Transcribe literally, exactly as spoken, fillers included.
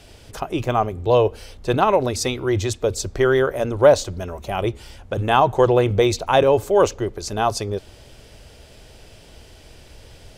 economic blow to not only Saint Regis but Superior and the rest of Mineral County. But now Coeur d'Alene-based Idaho Forest Group is announcing that